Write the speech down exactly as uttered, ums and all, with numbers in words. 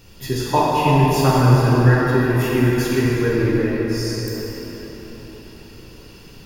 It is hot, humid summers and relatively few extreme weather events.